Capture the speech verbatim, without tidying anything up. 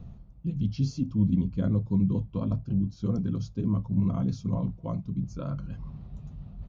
Le vicissitudini che hanno condotto all'attribuzione dello stemma comunale sono alquanto bizzarre.